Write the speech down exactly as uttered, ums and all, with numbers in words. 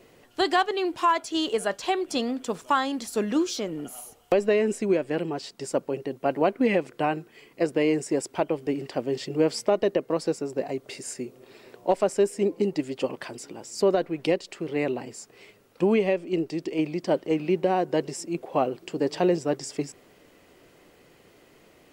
The governing party is attempting to find solutions. As the A N C, we are very much disappointed, but what we have done as the A N C as part of the intervention, we have started a process as the I P C of assessing individual councillors so that we get to realize, do we have indeed a leader, a leader that is equal to the challenge that is faced?